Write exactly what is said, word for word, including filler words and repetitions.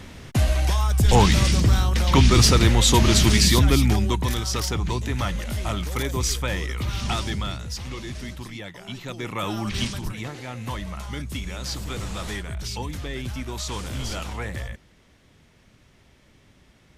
Hoy conversaremos sobre su visión del mundo con el sacerdote maya, Alfredo Sfeir. Además, Loreto Iturriaga, hija de Raúl Iturriaga Neumann. Mentiras verdaderas. Hoy veintidós horas. La Red.